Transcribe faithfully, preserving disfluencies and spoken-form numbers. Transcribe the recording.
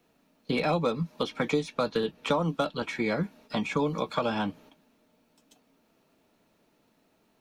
The album was produced by the John Butler Trio and Sean O'Callaghan.